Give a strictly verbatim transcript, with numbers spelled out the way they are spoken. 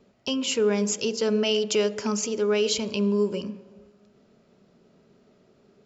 Insurance is a major consideration in moving.